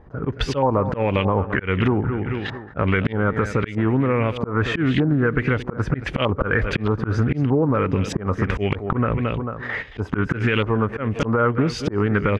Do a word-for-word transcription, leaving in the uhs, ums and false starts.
Uppsala, Dalarna och Örebro. Anledningen är att dessa regioner har haft över tjugo nya bekräftade smittfall per hundratusen invånare de senaste två veckorna. Beslutet gäller från den femtonde augusti och innebär